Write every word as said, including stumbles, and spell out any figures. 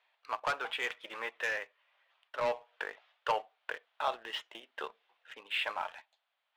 ma quando cerchi di mettere troppe toppe al vestito finisce male.